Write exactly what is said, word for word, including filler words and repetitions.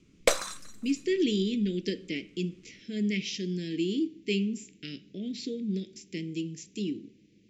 Mister Lee noted that internationally things are also not standing still.